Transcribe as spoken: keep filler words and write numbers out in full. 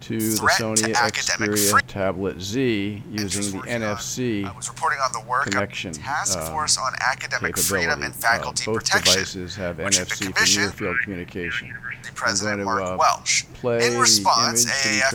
to the Sony Xperia Tablet Z using the N F C I was reporting on the work connection Task Force on Academic Freedom and Faculty uh, both Protection, devices have N F C for near field communication. The President I'm going to uh, Mark Welsh. Play in response, A A F